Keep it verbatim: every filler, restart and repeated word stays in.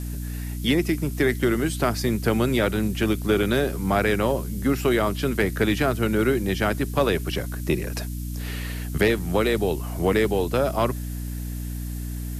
Yeni teknik direktörümüz Tahsin Tam'ın yardımcılıklarını Mareno, Gürsoy Yalçın ve kaleci antrenörü Necati Pala yapacak denildi. Ve voleybol. Voleybolda Avrupa